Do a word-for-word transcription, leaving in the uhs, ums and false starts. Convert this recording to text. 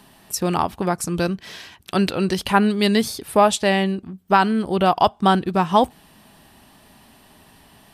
aufgewachsen bin. Und, und ich kann mir nicht vorstellen, wann oder ob man überhaupt